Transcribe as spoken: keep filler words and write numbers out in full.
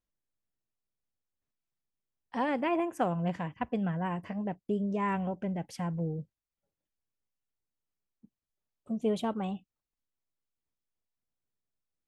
อ่าได้ทั้งสองเลยค่ะถ้าเป็นหม่าล่าทั้งแบบปิ้งย่างแล้วเป็นแบบชาบูคุณฟิลชอบไหม